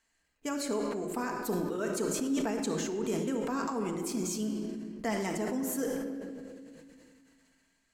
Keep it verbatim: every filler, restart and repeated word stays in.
要求补发总额九千一百九十五点六八澳元的欠薪，但两家公司